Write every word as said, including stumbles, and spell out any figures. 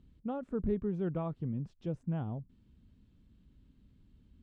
Not for papers or documents, just now.